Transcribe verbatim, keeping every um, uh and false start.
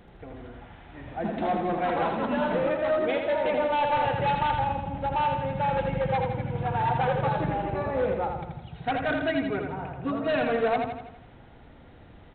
सरकार नाही पण दुसरं आहे म्हणजे